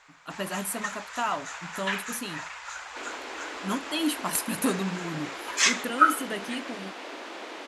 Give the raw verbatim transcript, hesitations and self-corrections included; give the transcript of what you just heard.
apesar de ser uma capital. Então, tipo assim, não tem espaço para todo mundo. O trânsito daqui com